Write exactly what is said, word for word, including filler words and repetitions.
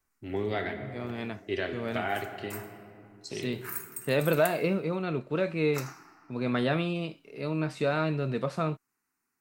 Muy bacán. Qué buena, Ir qué al buena. parque, sí. Sí, sí, es verdad, es, es una locura que como que Miami es una ciudad en donde pasan